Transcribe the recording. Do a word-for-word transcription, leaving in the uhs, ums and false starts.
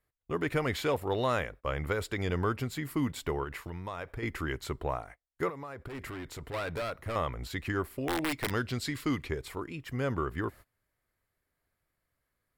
They're becoming self-reliant by investing in emergency food storage from My Patriot Supply. Go to my patriot supply dot com and secure four-week emergency food kits for each member of your